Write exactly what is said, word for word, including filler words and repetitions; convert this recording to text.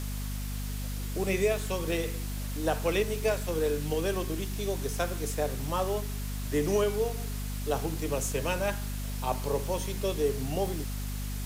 una idea sobre la polémica sobre el modelo turístico que sabe que se ha armado de nuevo las últimas semanas a propósito de movilidad.